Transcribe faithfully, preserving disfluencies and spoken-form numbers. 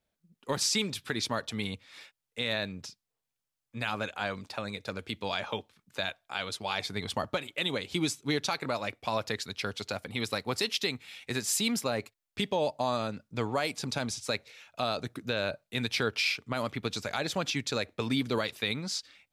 or seemed pretty smart to me. And now that I'm telling it to other people, I hope that I was wise to think it was smart. But anyway, he was, we were talking about like politics and the church and stuff. And he was like, what's interesting is it seems like people on the right, sometimes it's like uh, the, the in the church might want people just like, I just want you to like believe the right things